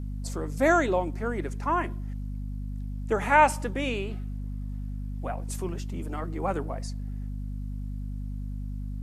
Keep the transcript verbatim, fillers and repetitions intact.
for a very long period of time. There has to be, well, it's foolish to even argue otherwise.